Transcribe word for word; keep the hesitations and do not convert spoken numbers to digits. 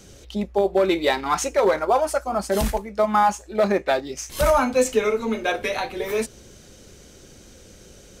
equipo boliviano. Así que bueno, vamos a conocer un poquito más los detalles. Pero antes quiero recomendarte a que le des